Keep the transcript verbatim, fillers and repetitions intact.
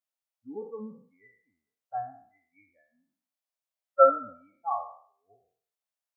如中学士三十余人，登迷道府，